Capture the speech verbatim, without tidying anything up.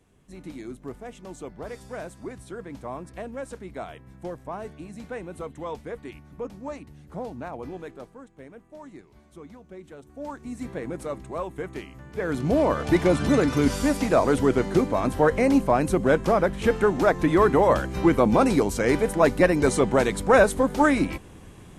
Easy to use professional Sobret Express with serving tongs and recipe guide for five easy payments of twelve fifty. But wait, call now and we'll make the first payment for you, so you'll pay just four easy payments of twelve fifty. There's more, because we'll include fifty dollars worth of coupons for any fine Sobret product shipped direct to your door. With the money you'll save, it's like getting the Sobret Express for free.